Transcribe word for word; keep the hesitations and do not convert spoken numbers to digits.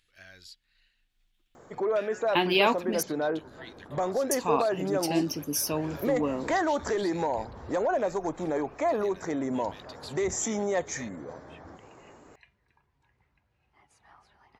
And the alchemist heart had returned to the soul of the world. Quel autre élément? Yango na zokotuna yo, quel autre élément des signatures?